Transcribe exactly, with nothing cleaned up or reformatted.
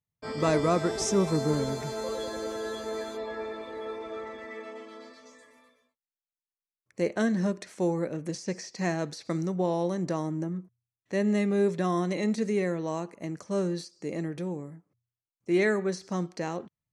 By Robert Silverberg. They unhooked four of the six tabs from the wall and donned them. Then they moved on into the airlock and closed the inner door. The air was pumped out